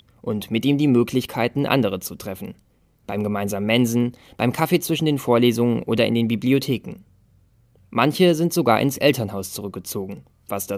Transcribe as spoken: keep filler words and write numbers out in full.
und mit ihm die Möglichkeiten, andere zu treffen. Beim gemeinsamen Mensen, beim Kaffee zwischen den Vorlesungen oder in den Bibliotheken. Manche sind sogar ins Elternhaus zurückgezogen, was das